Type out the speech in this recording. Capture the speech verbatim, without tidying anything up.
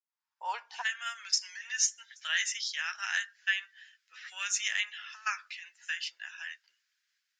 Oldtimer müssen mindestens dreißig Jahre alt sein, bevor sie ein H-Kennzeichen erhalten.